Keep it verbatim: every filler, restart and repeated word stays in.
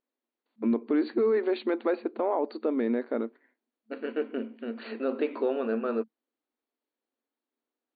Por isso que o investimento vai ser tão alto também, né, cara? Não tem como, né, mano?